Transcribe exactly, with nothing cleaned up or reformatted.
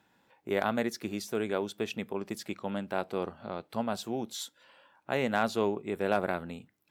je americký historik a úspešný politický komentátor Thomas Woods a jej názov je veľavravný.